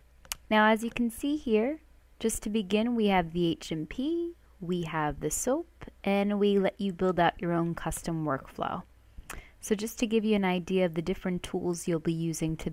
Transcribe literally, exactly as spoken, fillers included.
Now as you can see here, just to begin, we have the H M P, we have the SOAP, and we let you build out your own custom workflow. So just to give you an idea of the different tools you'll be using to